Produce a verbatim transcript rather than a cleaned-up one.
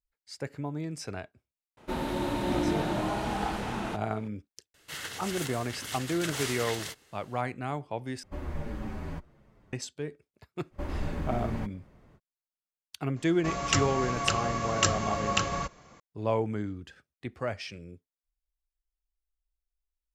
Stick them on the internet. That's it. Um, I'm going to be honest, I'm doing a video like right now, obviously, this bit. um, and I'm doing it during a time where I'm having low mood, depression,